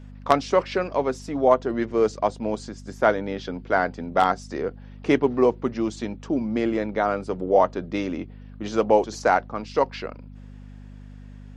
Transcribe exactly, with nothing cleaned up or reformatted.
Construction of a seawater reverse osmosis desalination plant in Bastia, capable of producing two million gallons of water daily, which is about to start construction.